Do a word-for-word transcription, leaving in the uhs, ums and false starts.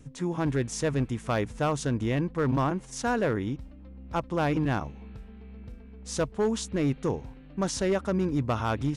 two hundred seventy-five thousand yen per month salary. Apply now. Sa post na ito, masaya kaming ibahagi